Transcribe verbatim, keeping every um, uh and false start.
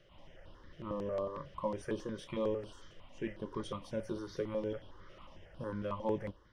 uh, conversation skills, so you can put some sense of the signal there, and uh, holding